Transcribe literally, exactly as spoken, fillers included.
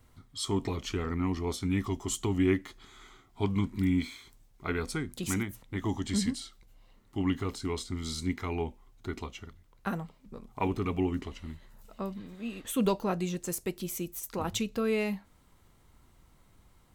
svoj tlačiarne, už vlastne niekoľko stoviek hodnotných, aj viacej? Tisíc. Menej? Niekoľko tisíc mm-hmm. publikácií vlastne vznikalo v tej tlačiarni. Áno. Alebo teda bolo vytlačených. Sú doklady, že cez päťtisíc tlačí to je.